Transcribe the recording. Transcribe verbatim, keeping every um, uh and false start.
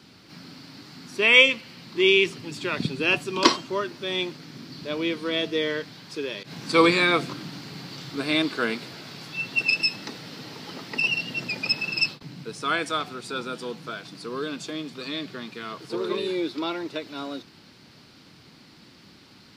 Save these instructions. That's the most important thing that we have read there today. So we have the hand crank. The science officer says that's old-fashioned, so we're going to change the hand crank out. So we're going to use modern technology.